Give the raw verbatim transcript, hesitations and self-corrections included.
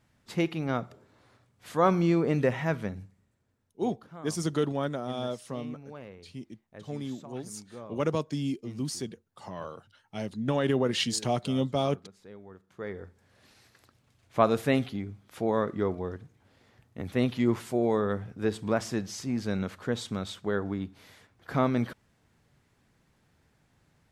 taking up from you into heaven. Ooh, this is a good one uh, from T- Tony Wills. What about the lucid car? I have no idea what she's talking about. Let's say a word of prayer. Father, thank you for your word. And thank you for this blessed season of Christmas where we come and